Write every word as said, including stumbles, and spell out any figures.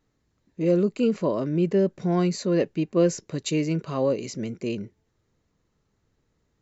we're looking for A middle point so that people's purchasing power is maintained